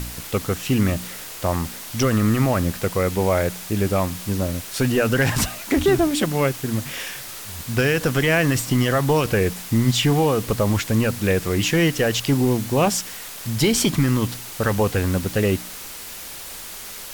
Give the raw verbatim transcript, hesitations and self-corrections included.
Только в фильме там Джонни Мнемоник такое бывает. Или там, не знаю, Судья Дред. Какие там еще бывают фильмы? Да это в реальности не работает. Ничего, потому что нет для этого. Еще эти очки Google Glass десять минут работали на батарейке.